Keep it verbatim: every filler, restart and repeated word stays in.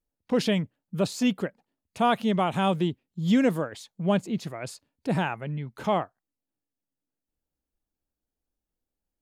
pushing The Secret, talking about how the universe wants each of us to have a new car.